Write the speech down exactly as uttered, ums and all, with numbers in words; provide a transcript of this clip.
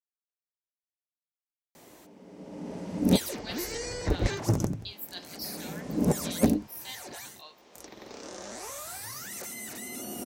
Yes, Weston uh, is the historical center of